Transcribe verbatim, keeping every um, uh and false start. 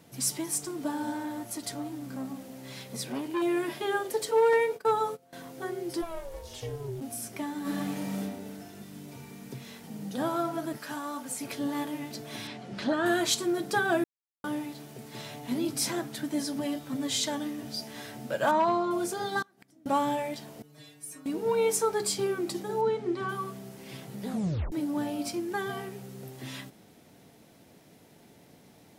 His pistol bats a twinkle, his rapier hilt a twinkle under the June sky. And over the cobbles he clattered and clashed in the dark yard, and he tapped with his whip on the shutters, but all was locked and barred. So he whistled a tune to the window, and I'll be waiting there.